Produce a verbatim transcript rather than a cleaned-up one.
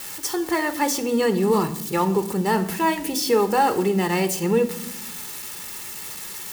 천팔백팔십이 년 유월 영국 군함 프라임 피시오가 우리나라에 재물